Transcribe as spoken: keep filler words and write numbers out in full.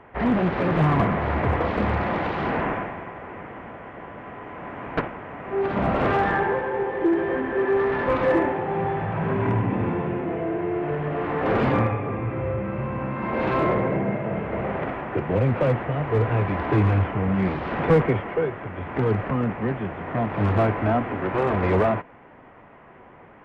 Even stay down. Good morning, Frank Scott with I B C National News. Turkish troops have destroyed five bridges across the remote mountain river on the Iraq